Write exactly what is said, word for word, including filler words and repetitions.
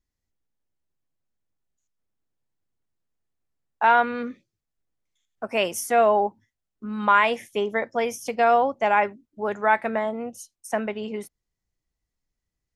Um, okay, so my favorite place to go that I would recommend somebody who's